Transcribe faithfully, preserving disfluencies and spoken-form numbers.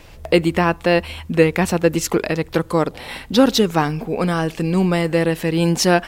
editate de casa de discul Electrocord. George Vancu, un alt nume de referință